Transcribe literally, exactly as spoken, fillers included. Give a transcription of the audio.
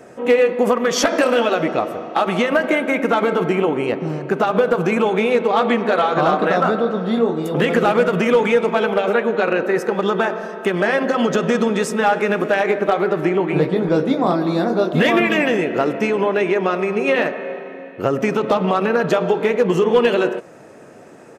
कि कुफर में शक करने वाला भी काफिर। अब ये ना कहें कि किताबें तब्दील हो गई हैं, किताबें तब्दील हो गई हैं तो अब इनका राग लाग रहे हैं ना, तो तब्दील हो गई है नहीं, किताबें तब्दील हो गई हैं तो पहले मुनाजरा क्यों कर रहे थे? इसका मतलब है कि मैं इनका मुजद्दिद हूं जिसने आके इन्हें बताया कि किताबें तब्दील हो गई, लेकिन गलती मान ली है ना। गलती नहीं नहीं नहीं नहीं गलती उन्होंने ये मानी नहीं है। गलती तो तब माने ना जब वो कहे कि बुजुर्गों ने गलत